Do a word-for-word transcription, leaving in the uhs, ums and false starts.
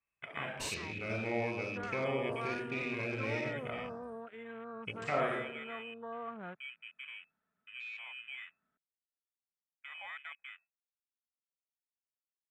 Actually, no more than twelve or fifteen in the area. The current